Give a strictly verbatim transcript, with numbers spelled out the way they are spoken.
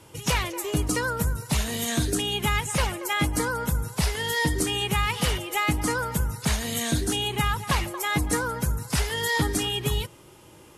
चांदी तू मेरा सोना तू मेरा हीरा तू मेरा पन्ना तू मेरी